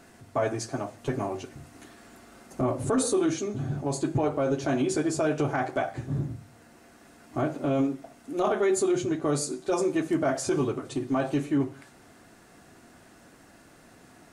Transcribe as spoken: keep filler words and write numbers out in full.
by this kind of technology. Uh, first solution was deployed by the Chinese. They decided to hack back. Right? Um, not a great solution because it doesn't give you back civil liberty. It might give you